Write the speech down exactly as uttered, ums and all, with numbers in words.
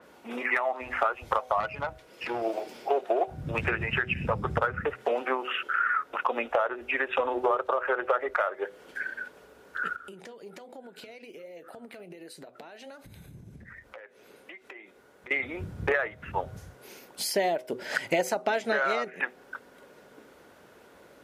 e enviar uma mensagem para a página que o robô, uma inteligência artificial por trás, responde os, os comentários e direciona o usuário para realizar a recarga. Então, então como, que é ele, é, como que é o endereço da página? É BIPay, B I P A Y. Certo. Essa página é... é...